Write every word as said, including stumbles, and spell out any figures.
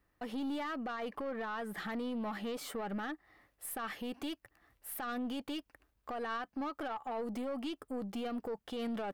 अहिल्याबाईको राजधानी महेश्वरमा साहित्यिक, साङ्गीतिक, कलात्मक र औद्योगिक उद्यमको केन्द्र